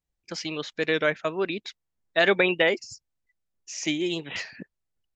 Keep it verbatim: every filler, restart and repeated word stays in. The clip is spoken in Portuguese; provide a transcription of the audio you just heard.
assim, meu super-herói favorito. Era o Ben dez. Se